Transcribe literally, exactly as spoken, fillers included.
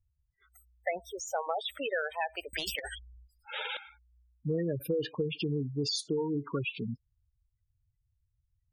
Thank you so much, Peter. Happy to be here. Then our first question is the story question.